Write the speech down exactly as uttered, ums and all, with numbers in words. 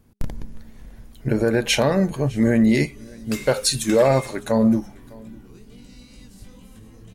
Le valet de chambre, Meunier, ne partit du Havre qu'en août.